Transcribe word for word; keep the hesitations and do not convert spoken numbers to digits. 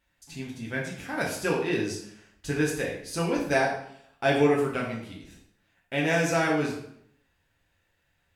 team's defense. He kind of still is to this day. So with that, I voted for Duncan Keith. And as I was